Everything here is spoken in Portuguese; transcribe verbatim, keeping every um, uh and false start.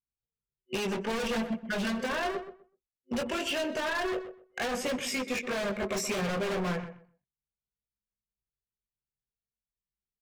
E depois já para jantar, depois de jantar há sempre sítios para, para passear à beira-mar.